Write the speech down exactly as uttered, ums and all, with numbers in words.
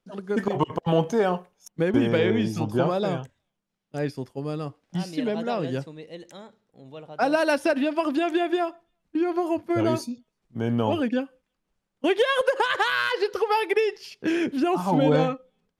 On peut pas monter, hein. Mais oui, bah oui, ils sont trop malins. Ah, ils sont trop malins. Ici, même là, regarde. Si on met L un, on voit le radar. Ah là, la salle, viens voir, viens, viens, viens. Viens voir un peu là. Mais non. Oh, regarde. Regarde. J'ai trouvé un glitch. Viens, on se met là.